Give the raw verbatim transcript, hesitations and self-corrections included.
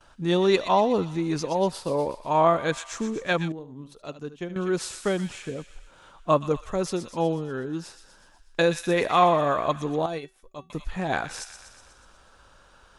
Nearly all of these also are as true emblems of the generous friendship of the present owners as they are of the life of the past.